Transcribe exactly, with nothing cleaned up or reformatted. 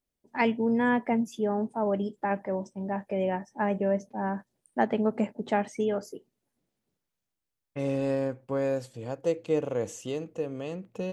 ¿Alguna canción favorita que vos tengas que digas, ah, yo esta la tengo que escuchar sí o sí? Eh, pues fíjate que recientemente